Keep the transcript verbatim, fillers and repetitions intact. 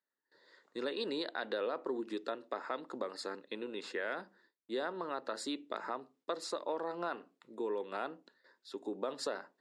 Nilai ini adalah perwujudan paham kebangsaan Indonesia yang mengatasi paham perseorangan, golongan, suku bangsa